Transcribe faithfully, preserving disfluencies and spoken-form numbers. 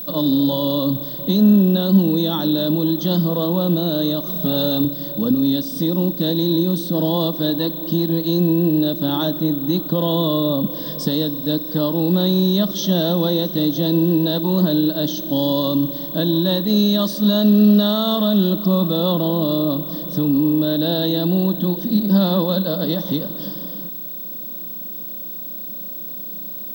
الله إنه يعلم الجهر وما يخفى ونيسرك لليسرى فذكر إن نفعت الذكرى سيذكر من يخشى ويتجنبها الأشقى الذي يصلى النار الكبرى ثم لا يموت فيها ولا يحيا